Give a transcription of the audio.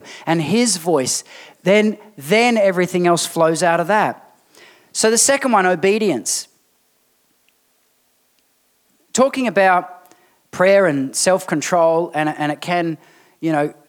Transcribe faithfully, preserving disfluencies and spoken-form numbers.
and his voice, then, then everything else flows out of that. So the second one, obedience. Talking about prayer and self-control, and, and it can, you know,